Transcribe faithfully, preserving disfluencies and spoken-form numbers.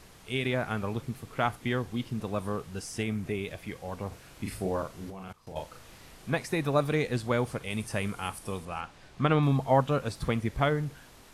area and are looking for craft beer, we can deliver the same day if you order before one o'clock. Next day delivery is well for any time after that. Minimum order is twenty pounds.